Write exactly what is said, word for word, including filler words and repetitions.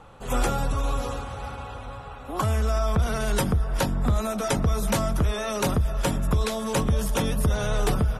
Она так посмотрела, в голову без прицела.